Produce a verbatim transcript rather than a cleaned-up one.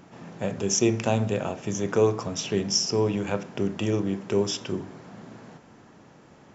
at the same time there are physical constraints so you have to deal with those too